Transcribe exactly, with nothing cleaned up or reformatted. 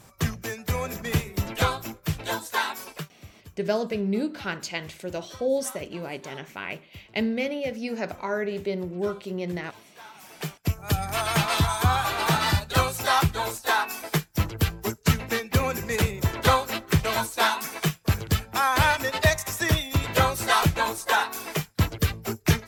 you've been doing to me. Don't, don't stop. Developing new content for the holes that you identify. And many of you have already been working in that. Uh, don't stop, don't stop. What you've been doing to me. Don't, don't stop. I'm in ecstasy. Don't stop, don't stop.